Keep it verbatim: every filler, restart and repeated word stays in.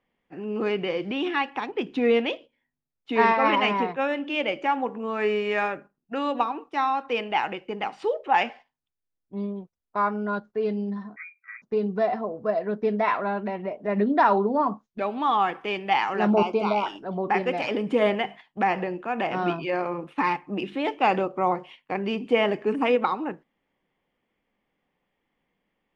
Người để đi hai cánh để chuyền ấy. Chuyền à, qua bên này, chuyền qua bên kia để cho một người đưa bóng cho tiền đạo để tiền đạo sút vậy. Ừ. Còn tiền tiền vệ, hậu vệ rồi tiền đạo là là, là đứng đầu đúng không? Đúng rồi, tiền đạo là, là một bà tiền chạy, đạo, là một bà tiền cứ đạo. chạy lên trên đấy, bà đừng có để à. bị uh, phạt, bị phiết là được rồi. Còn đi trên là cứ thấy bóng là